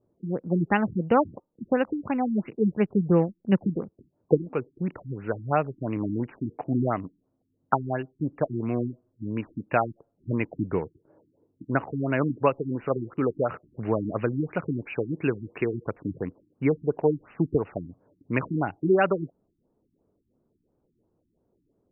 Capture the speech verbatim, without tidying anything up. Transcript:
וניתן לך דוח שלצורך העניין יש לצידו נקודות. קודם כל, טיפ הזהב שאני ממליץ לכולם, אל תתעלמו משיטת הנקודות. נכון, היום נקבעת במשרד הרישוי לוקח שבועיים, אבל יש לכם אפשרות לבקר את עצמכם. יש בכל סופר פארם, מכונה, ליד הרישוי.